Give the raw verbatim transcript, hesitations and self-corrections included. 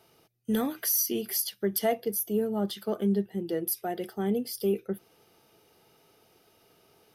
Knox seeks to protect its theological independence by declining state or